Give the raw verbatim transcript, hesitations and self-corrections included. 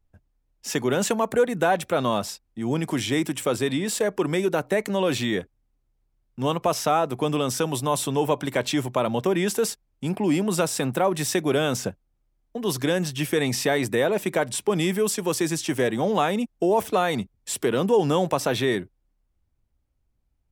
Segurança é uma prioridade para nós, e o único jeito de fazer isso é por meio da tecnologia. No ano passado, quando lançamos nosso novo aplicativo para motoristas, incluímos a Central de Segurança. Um dos grandes diferenciais dela é ficar disponível se vocês estiverem online ou offline, esperando ou não o passageiro.